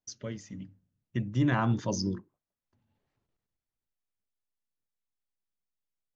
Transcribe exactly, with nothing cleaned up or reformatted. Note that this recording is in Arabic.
سبايسي دي. ادينا يا عم فزورة.